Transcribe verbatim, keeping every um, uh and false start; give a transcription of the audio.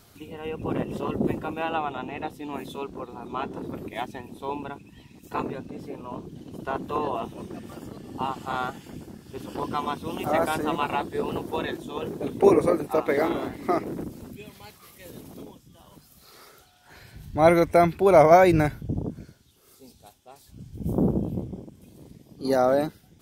Dijera yo por el sol, pueden cambiar la bananera si no hay sol por las matas porque hacen sombra. Cambio aquí si no, está todo. Ajá, se sofoca más uno y ah, se cansa sí. más rápido uno por el sol. El puro sol te está Ajá. pegando. Ajá. Margo está en pura vaina. Sin casaca. Ya ven.